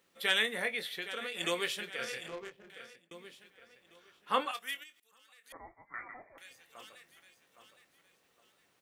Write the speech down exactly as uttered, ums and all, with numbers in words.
challenge है कि इस क्षेत्र में इनोवेशन कैसे इनोवेशन हम अभी भी